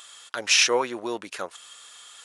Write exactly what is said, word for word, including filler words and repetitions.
I'm sure you will become.